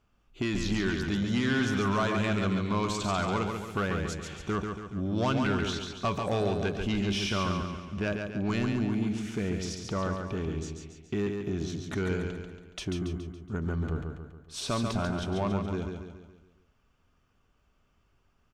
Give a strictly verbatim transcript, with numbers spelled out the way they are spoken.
His years, the years of the right hand of the Most High, what a phrase. The wonders of old that he has shown, that when we face dark days, it is good to remember. Sometimes one of the